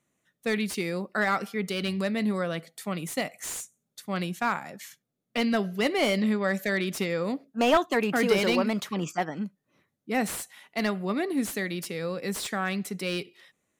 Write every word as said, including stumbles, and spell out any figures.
thirty-two are out here dating women who are like twenty-six, twenty-five. And the women who are thirty-two, male thirty-two are dating, is a woman twenty-seven. Yes. And a woman who's thirty-two is trying to date